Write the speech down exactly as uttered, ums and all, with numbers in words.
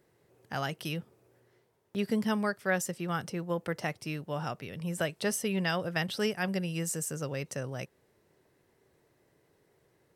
I like you. You can come work for us if you want to. We'll protect you. We'll help you. And he's like, just so you know, eventually I'm going to use this as a way to like